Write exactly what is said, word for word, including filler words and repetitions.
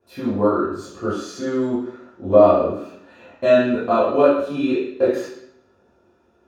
Two words, pursue love. And uh, what he ex-